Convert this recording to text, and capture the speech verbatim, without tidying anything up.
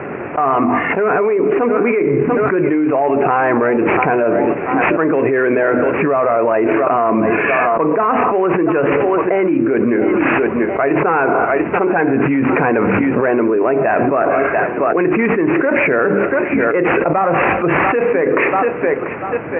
Um, and we some, we get some good news all the time, right? It's kind of sprinkled here and there throughout our life. Um, but gospel isn't just any good news, good news, right? It's not. Sometimes it's used kind of used randomly like that, but but when it's used in Scripture, Scripture, it's about a specific specific.